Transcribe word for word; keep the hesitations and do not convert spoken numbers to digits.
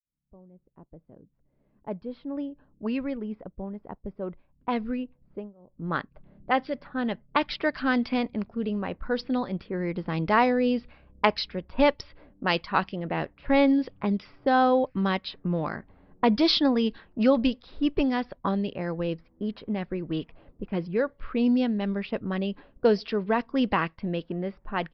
bonus episodes. Additionally, we release a bonus episode every single month. That's a ton of extra content, including my personal interior design diaries, extra tips, my talking about trends, and so much more. Additionally, you'll be keeping us on the airwaves each and every week because your premium membership money goes directly back to making this podcast